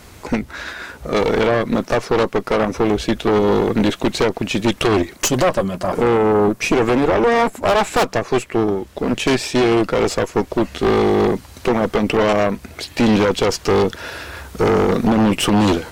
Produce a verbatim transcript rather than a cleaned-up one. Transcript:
cum era metafora pe care am folosit-o în discuția cu cititorii. Ciudată metaforă. Uh, și revenirea lui Arafat a fost o concesie care s-a făcut uh, tocmai pentru a stinge această uh, nemulțumire.